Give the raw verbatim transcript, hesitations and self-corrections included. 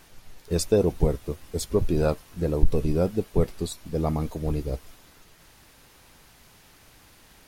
Este aeropuerto es propiedad de la Autoridad de Puertos de la Mancomunidad.